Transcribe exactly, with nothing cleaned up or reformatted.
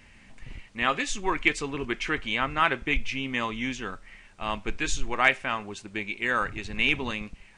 Now this is where it gets a little bit tricky. I'm not a big Gmail user, um, but this is what I found was the big error, is enabling